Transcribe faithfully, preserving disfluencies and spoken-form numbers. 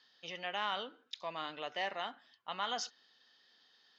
En general, com a Anglaterra, a males